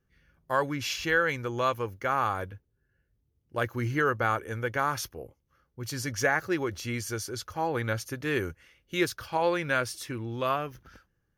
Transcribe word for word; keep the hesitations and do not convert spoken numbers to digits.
Are we sharing the love of God like we hear about in the gospel, which is exactly what Jesus is calling us to do? He is calling us to love